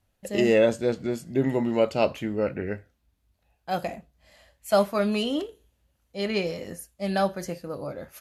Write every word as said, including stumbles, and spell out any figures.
Yeah, that's that's that's them gonna be my top two right there. Okay, so for me, it is in no particular order.